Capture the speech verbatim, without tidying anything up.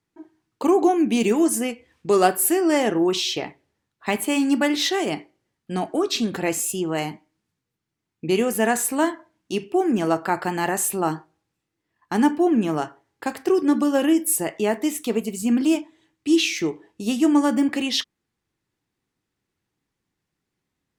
Кругом березы была целая роща, хотя и небольшая, но очень красивая. Береза росла и помнила, как она росла. Она помнила, как трудно было рыться и отыскивать в земле пищу ее молодым корешкам.